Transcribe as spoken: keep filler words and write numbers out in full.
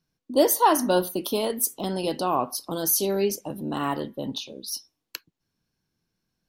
This has both the kids and the adults on a series of mad adventures.